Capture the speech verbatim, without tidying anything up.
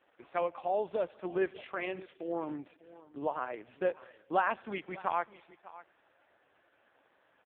It's how it calls us to live transformed lives. That last week we talked